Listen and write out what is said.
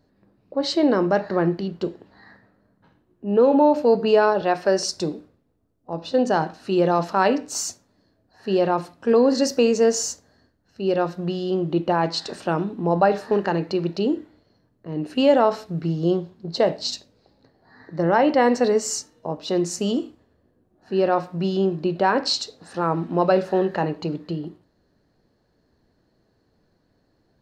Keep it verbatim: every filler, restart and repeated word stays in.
Question number twenty-two. Nomophobia refers to. Options are fear of heights, fear of closed spaces, fear of being detached from mobile phone connectivity, and fear of being judged. The right answer is option C, fear of being detached from mobile phone connectivity.